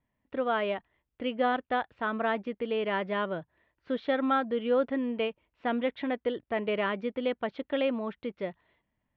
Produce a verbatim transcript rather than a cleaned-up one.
ത്രുവായ ത്രിഗാർത്ത സാമ്രാജ്യത്തിലെ രാജാവ് സുശർമ്മ ദുര്യോധനന്റെ സംരക്ഷണത്തിൽ തന്റെ രാജ്യത്തിലെ പശുക്കളെ മോഷ്ടിച്ച്